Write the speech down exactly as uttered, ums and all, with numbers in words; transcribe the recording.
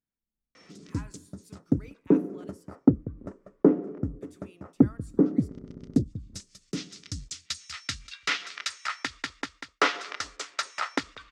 has some great athleticism between Terrence Ferguson.